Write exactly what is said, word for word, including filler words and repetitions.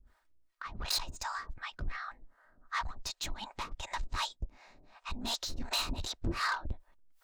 I wish I still have my crown. I want to join back in the fight and make humanity proud.